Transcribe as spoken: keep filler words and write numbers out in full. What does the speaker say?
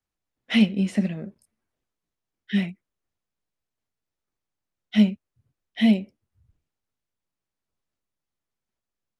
はい、インスタグラム。はい。はい。はい。